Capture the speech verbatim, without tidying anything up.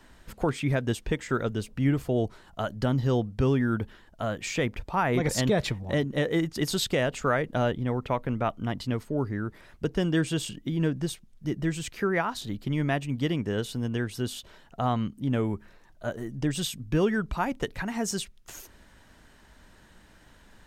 Of course, you have this picture of this beautiful uh, Dunhill billiard uh, shaped pipe, like a and, sketch of one. And it's it's a sketch, right? Uh, you know, we're talking about nineteen oh four here. But then there's this, you know, this there's this curiosity. Can you imagine getting this? And then there's this, um, you know, uh, there's this billiard pipe that kind of has this